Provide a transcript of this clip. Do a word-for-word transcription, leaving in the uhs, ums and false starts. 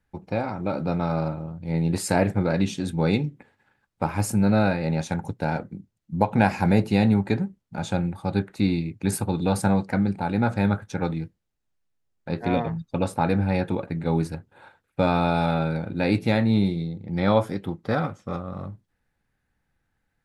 وبتاع. لا ده انا يعني لسه عارف ما بقاليش اسبوعين، فحاسس ان انا يعني عشان كنت بقنع حماتي يعني وكده، عشان خطيبتي لسه فاضل لها سنه وتكمل تعليمها، فهي ما كانتش راضيه. قالت لي لا اه. لما تخلص تعليمها هي تبقى تتجوزها. فلقيت يعني ان هي وافقت وبتاع، ف